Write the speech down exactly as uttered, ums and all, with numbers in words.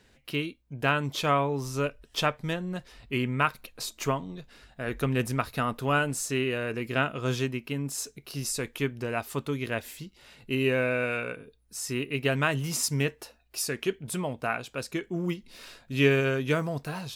qui est Dan Charles Chapman et Mark Strong. Euh, comme l'a dit Marc-Antoine, c'est euh, le grand Roger Deakins qui s'occupe de la photographie. Et euh, c'est également Lee Smith qui s'occupe du montage. Parce que oui, il y a, il y a un montage